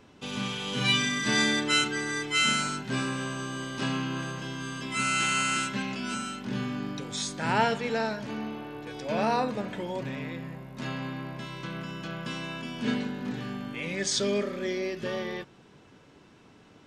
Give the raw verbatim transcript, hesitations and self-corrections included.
Då stavi là dietro al bancone e sorride